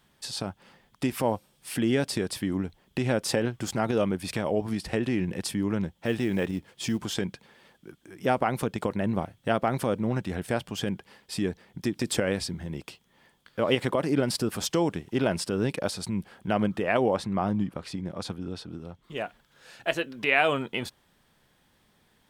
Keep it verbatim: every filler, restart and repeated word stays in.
Så det får flere til at tvivle. Det her tal, du snakkede om, at vi skal have overbevist halvdelen af tvivlerne, halvdelen af de tyve procent. Jeg er bange for, at det går den anden vej. Jeg er bange for, at nogle af de halvfjerds procent siger, det, det tør jeg simpelthen ikke. Og jeg kan godt et eller andet sted forstå det, et eller andet sted, ikke? Altså sådan, nej, men det er jo også en meget ny vaccine, og så videre, og så videre. Ja, altså det er jo en, en